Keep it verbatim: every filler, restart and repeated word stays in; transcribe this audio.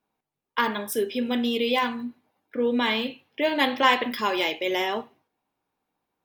อ่านหนังสือพิมพ์วันนี้รึยัง รู้ไหม เรื่องนั้นกลายเป็นข่าวใหญ่ไปแล้ว